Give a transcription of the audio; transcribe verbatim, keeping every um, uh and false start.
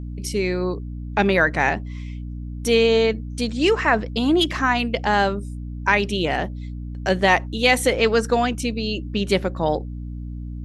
to America, did did you have any kind of idea that yes, it was going to be be difficult,